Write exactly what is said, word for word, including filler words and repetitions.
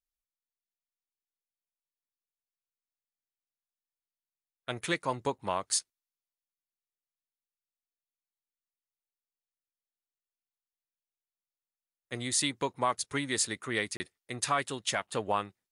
and click on Bookmarks. And you see bookmarks previously created, entitled Chapter one,